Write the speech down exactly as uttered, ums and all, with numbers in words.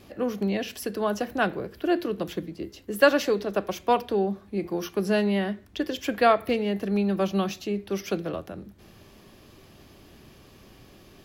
również w sytuacjach nagłych, które trudno przewidzieć. Zdarza się utrata paszportu, jego uszkodzenie, czy też przegapienie terminu ważności tuż przed wylotem.